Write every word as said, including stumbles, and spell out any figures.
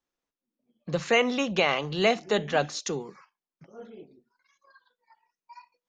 The friendly gang left the drug store.